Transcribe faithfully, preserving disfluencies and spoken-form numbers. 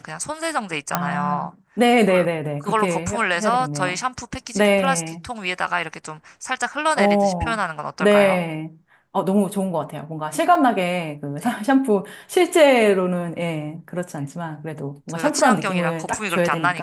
그냥 손세정제 있잖아요. 아, 그걸, 네네네네. 그걸로 그렇게 해, 거품을 해야 내서 저희 되겠네요. 샴푸 패키징 플라스틱 네. 통 위에다가 이렇게 좀 살짝 흘러내리듯이 어, 표현하는 건 어떨까요? 네. 어, 너무 좋은 것 같아요. 뭔가 실감나게 그 샤- 샴푸, 실제로는, 예, 그렇지 않지만, 그래도 뭔가 저희가 샴푸라는 친환경이라 느낌을 딱 거품이 그렇게 줘야 안 되니까. 나니까.